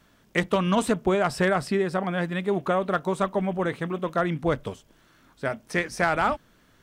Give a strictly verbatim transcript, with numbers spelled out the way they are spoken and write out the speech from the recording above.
Esto no se puede hacer así de esa manera, se tiene que buscar otra cosa como por ejemplo tocar impuestos. O sea, se, se hará